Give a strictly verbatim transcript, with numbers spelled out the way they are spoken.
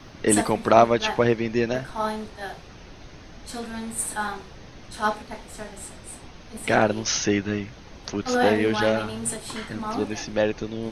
Ele comprava, tipo, a revender, né? Cara, não sei daí. Putz, daí eu já entro nesse mérito no...